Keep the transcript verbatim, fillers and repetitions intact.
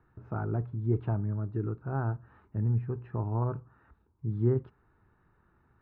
فلک یکم میومد جلوتر، یعنی میشد چهار یک